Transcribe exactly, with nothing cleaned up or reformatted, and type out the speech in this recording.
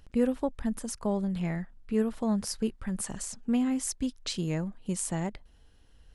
"Beautiful Princess Goldenhair, beautiful and sweet princess, may I speak to you?" he said.